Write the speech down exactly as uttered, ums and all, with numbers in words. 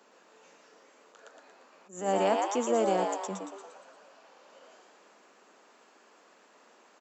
зарядки зарядки